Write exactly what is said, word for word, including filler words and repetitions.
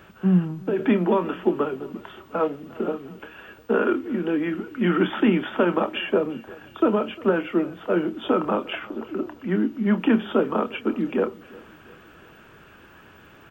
Mm. They've been wonderful moments, and um, uh, you know, you you receive so much, um, so much pleasure, and so so much. You you give so much, but you get